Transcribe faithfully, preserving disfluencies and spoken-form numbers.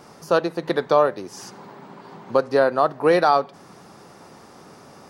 certificate authorities, but they are not grayed out